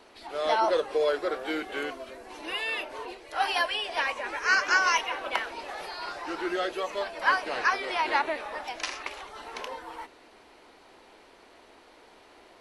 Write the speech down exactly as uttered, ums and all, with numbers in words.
No, no. We've got a boy. We've got a dude, dude. Mm. Oh, yeah, we need the eyedropper. I'll, I'll eyedrop it down. You'll do the eyedropper? I'll, okay. I'll do the eyedropper. Okay.